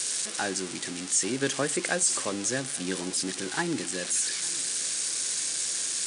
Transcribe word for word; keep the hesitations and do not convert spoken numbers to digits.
also Vitamin C, wird häufig als Konservierungsmittel eingesetzt.